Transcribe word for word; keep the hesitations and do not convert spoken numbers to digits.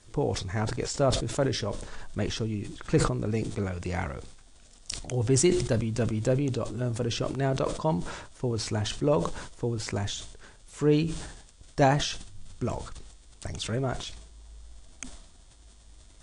support on how to get started with Photoshop, make sure you click on the link below the arrow, or visit w w w dot learn photoshop now dot com forward slash blog forward slash free dash blog. Thanks very much.